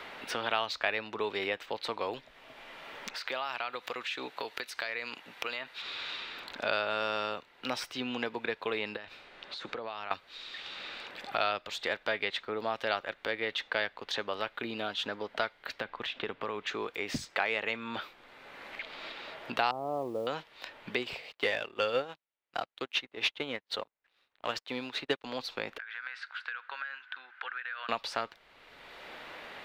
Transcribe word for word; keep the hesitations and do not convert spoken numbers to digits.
co hrál Skyrim, budou vědět, o co go. Skvělá hra, doporučuji koupit Skyrim úplně na Steamu nebo kdekoliv jinde. Superová hra. Prostě RPGčko, kdo máte rád RPGčka jako třeba Zaklínač nebo tak, tak určitě doporučuji i Skyrim. Dál bych chtěl natočit ještě něco, ale s tím mi musíte pomoct mi, takže mi zkuste do komentů pod video napsat,